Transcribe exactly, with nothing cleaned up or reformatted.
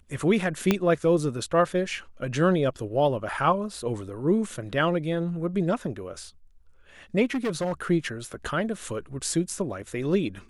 If we had feet like those of the starfish, a journey up the wall of a house, over the roof, and down again would be nothing to us. Nature gives all creatures the kind of foot which suits the life they lead,